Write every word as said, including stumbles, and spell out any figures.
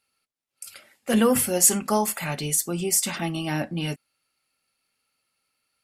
The loafers and golf caddies were used to hanging out near